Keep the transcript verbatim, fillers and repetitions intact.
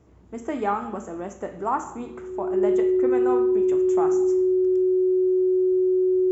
Mister Yang was arrested last week for alleged criminal breach of trust.